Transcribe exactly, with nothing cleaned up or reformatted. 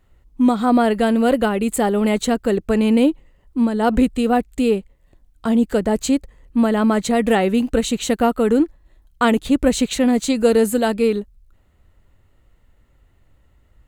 महामार्गांवर गाडी चालवण्याच्या कल्पनेने मला भीती वाटतेय आणि कदाचित मला माझ्या ड्रायव्हिंग प्रशिक्षकाकडून आणखी प्रशिक्षणाची गरज लागेल.